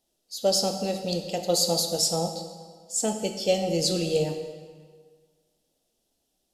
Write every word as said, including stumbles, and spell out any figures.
soixante-neuf mille quatre cent soixante Saint-Étienne-des-Oulières.